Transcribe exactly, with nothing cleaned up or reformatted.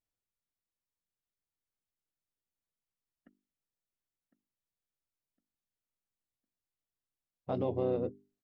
Alors, euh,